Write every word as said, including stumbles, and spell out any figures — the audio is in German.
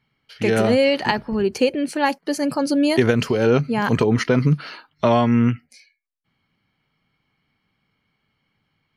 gegrillt, ja. Alkoholitäten vielleicht ein bisschen konsumiert. Eventuell, ja. Unter Umständen. Ähm,